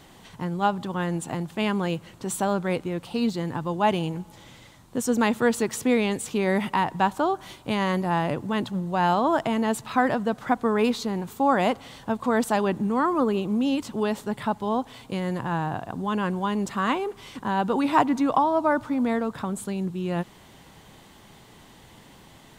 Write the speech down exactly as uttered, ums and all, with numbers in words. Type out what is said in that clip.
and loved ones and family to celebrate the occasion of a wedding. This was my first experience here at Bethel, and uh, it went well. And as part of the preparation for it, of course, I would normally meet with the couple in uh, one-on-one time, uh, but we had to do all of our premarital counseling via